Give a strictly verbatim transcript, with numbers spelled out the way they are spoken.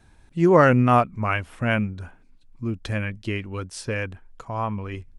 "You are not my friend," Lieutenant Gatewood said calmly.